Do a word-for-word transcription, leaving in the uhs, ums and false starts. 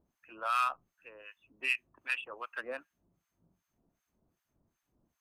ilaa sideed meesha uga tageen